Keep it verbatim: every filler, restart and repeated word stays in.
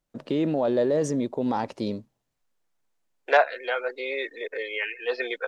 جيم ولا لازم يكون معاك تيم؟ لا، اللعبة دي يعني لازم يبقى